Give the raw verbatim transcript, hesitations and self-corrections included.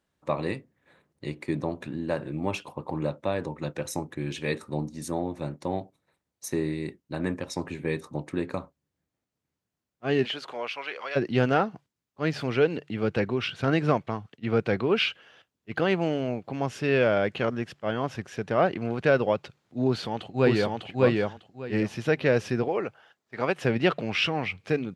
parler. Et que donc là, moi je crois qu'on l'a pas, et donc la personne que je vais être dans dix ans, vingt ans, c'est la même personne que je vais être dans tous les cas. Ah, il y a des choses qui vont changer. Regarde, il y en a, quand ils sont jeunes, ils votent à gauche. C'est un exemple, hein. Ils votent à gauche, et quand ils vont commencer à acquérir de l'expérience, et cetera, ils vont voter à droite, ou au centre, ou Au ailleurs, centre, tu ou vois. ailleurs. Et c'est ça qui est assez drôle, c'est qu'en fait, ça veut dire qu'on change. Tu sais,